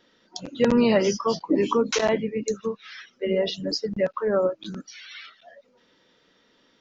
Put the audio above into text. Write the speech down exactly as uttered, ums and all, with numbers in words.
by'umwihariko ku bigo byari biriho mbere ya Jenoside yakorewe Abatutsi